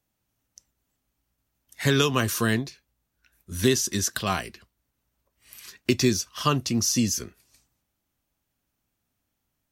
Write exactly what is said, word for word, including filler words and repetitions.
Hello, my friend. This is Clyde. It is hunting season.